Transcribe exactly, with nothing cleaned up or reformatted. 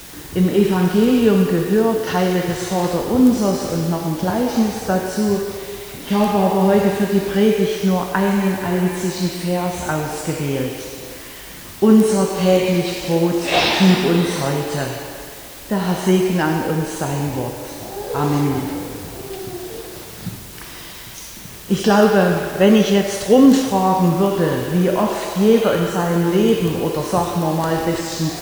im Evangelium gehört, Teile des Vaterunsers und noch ein Gleichnis dazu. Ich habe aber heute für die Predigt nur einen einzigen Vers ausgewählt. Unser täglich Brot gib uns heute. Der Herr segne an uns sein Wort. Amen. Ich glaube, wenn ich jetzt rumfragen würde, wie oft jeder in seinem Leben oder sagen wir mal ein bisschen